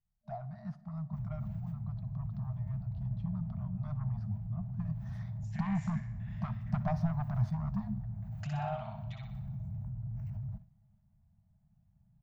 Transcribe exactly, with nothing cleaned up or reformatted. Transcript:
Tal vez puedo encontrar uno que otro producto boliviano aquí en China, pero no es lo mismo, ¿no? Sí, sí. ¿Te, te pasa algo parecido a ti? Claro, yo